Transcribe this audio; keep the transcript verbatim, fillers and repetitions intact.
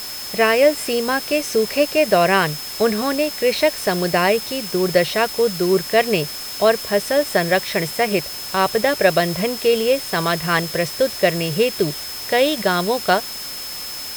रायलसीमा के सूखे के दौरान, उन्होंने कृषक समुदाय की दुर्दशा को दूर करने और फसल संरक्षण सहित आपदा प्रबंधन के लिए समाधान प्रस्तुत करने हेतु कई गाँवों का